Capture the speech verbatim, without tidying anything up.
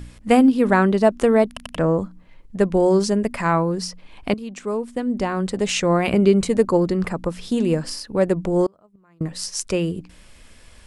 Then he rounded up the red cattle, the bulls and the cows, and he drove them down to the shore and into the golden cup of Helios, where the bull of Minos stayed.